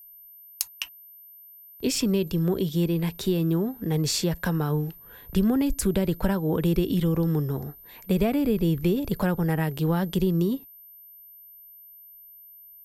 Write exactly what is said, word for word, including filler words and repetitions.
Ici nĩ ndimũ igĩrĩ na kĩenyũ na nĩ cia Kamau. Ndimũ nĩ itunda rĩkoragwo rĩrĩ irũrũ mũno. Rĩrĩa rĩrĩ rĩthĩ rĩkoragwo na rangi wa ngirini.